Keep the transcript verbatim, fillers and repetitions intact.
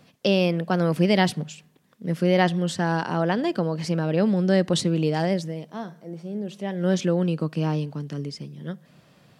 en, cuando me fui de Erasmus. Me fui de Erasmus a, a Holanda y como que se me abrió un mundo de posibilidades de, ah, el diseño industrial no es lo único que hay en cuanto al diseño, ¿no?